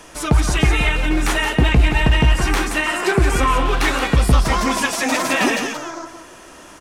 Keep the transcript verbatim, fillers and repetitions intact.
So we shady at them is that back in that ass, you was ass. Come this on, what kind of a social position is that?